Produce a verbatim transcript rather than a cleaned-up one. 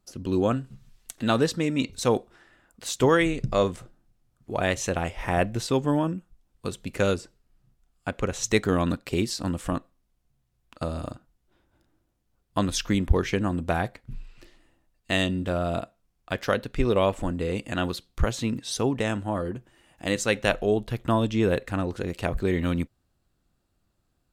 It's the blue one. Now this made me, so the story of why I said I had the silver one was because I put a sticker on the case on the front, uh, on the screen portion on the back, and uh, I tried to peel it off one day, and I was pressing so damn hard, and it's like that old technology that kind of looks like a calculator, you know, when you